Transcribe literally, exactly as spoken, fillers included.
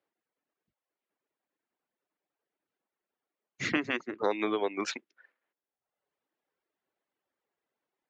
Anladım, anladım.